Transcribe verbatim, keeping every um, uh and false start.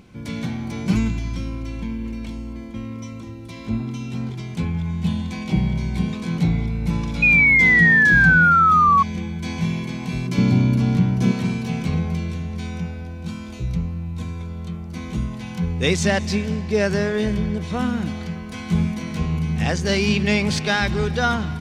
They sat together in the park as the evening sky grew dark.